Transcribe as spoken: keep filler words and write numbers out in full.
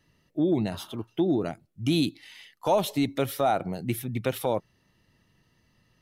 una struttura di costi di performance, di, di performance